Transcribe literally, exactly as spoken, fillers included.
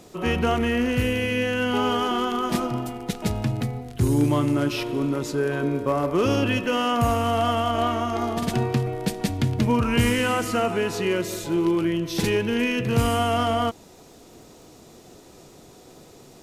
Vida mia, tu m'annasconda sempre verità. Vorrei sapere se è solo ingenuità.